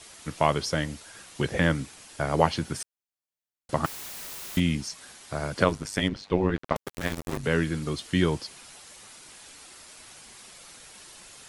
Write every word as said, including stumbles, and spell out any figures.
and Father sang with him, uh, watches the behind the trees, uh, tells the same story about the men who were buried in those fields.